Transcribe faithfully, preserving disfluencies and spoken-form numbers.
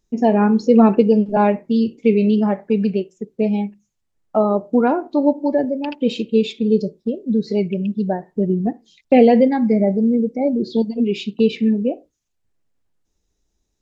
इस आराम से वहां पे गंगा आरती त्रिवेणी घाट पे भी देख सकते हैं। अ, पूरा तो वो पूरा दिन आप ऋषिकेश के लिए रखिए। दूसरे दिन की बात कर रही हूँ मैं। पहला दिन आप देहरादून में बिताए, दूसरा दिन ऋषिकेश में हो गया।